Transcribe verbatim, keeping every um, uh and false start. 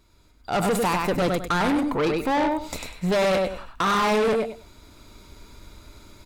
of the fact that, like, I'm grateful that I